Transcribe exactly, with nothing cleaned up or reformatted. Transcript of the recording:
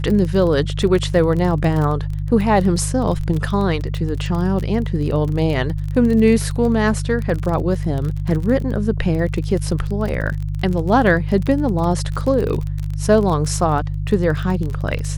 in the village to which they were now bound, who had himself been kind to the child and to the old man, whom the new schoolmaster had brought with him, had written of the pair to Kit's employer, and the letter had been the lost clue, so long sought, to their hiding place.